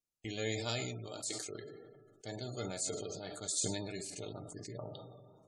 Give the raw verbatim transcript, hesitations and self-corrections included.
I leihau unwaith i crwy, penderfynais y byddai cwestiwn enghreifftiol yn fuddiol.